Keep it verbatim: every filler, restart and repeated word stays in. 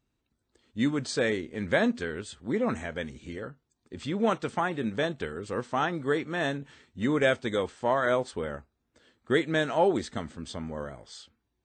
You would say, inventors? We don't have any here. If you want to find inventors or find great men, you would have to go far elsewhere. Great men always come from somewhere else.